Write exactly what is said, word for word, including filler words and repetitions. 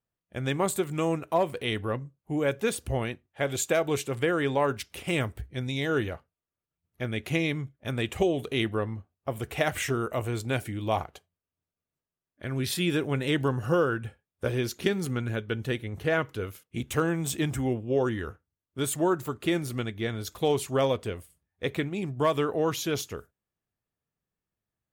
And they must have known of Abram, who at this point had established a very large camp in the area. And they came and they told Abram of the capture of his nephew Lot. And we see that when Abram heard that his kinsman had been taken captive, he turns into a warrior. This word for kinsman again is close relative. It can mean brother or sister.